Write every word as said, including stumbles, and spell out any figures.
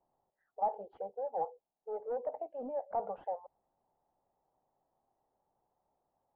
В отличие от него, не злоупотребили радушием